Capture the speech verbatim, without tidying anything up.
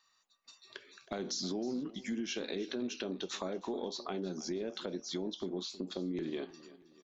Als Sohn jüdischer Eltern stammte Falco aus einer sehr traditionsbewussten Familie.